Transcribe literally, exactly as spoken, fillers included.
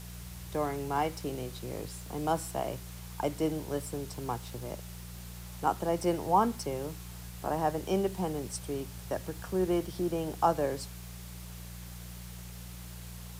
during my teenage years. I must say, I didn't listen to much of it. Not that I didn't want to, but I have an independent streak that precluded heeding others